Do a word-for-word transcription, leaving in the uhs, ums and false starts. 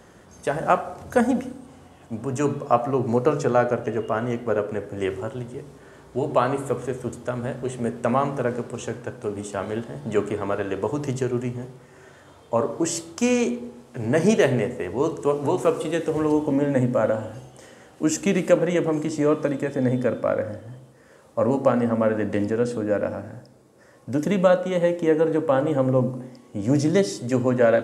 चाहे आप कहीं भी जो आप लोग मोटर चला करके जो पानी एक बार अपने लिए भर लीजिए, वो पानी सबसे शुद्धतम है। उसमें तमाम तरह के पोषक तत्व भी शामिल हैं जो कि हमारे लिए बहुत ही ज़रूरी हैं। और उसके नहीं रहने से वो तो वो सब चीज़ें तो हम लोगों को मिल नहीं पा रहा है, उसकी रिकवरी अब हम किसी और तरीके से नहीं कर पा रहे हैं और वो पानी हमारे लिए डेंजरस हो जा रहा है। दूसरी बात यह है कि अगर जो पानी हम लोग यूजलेस जो हो जा रहा है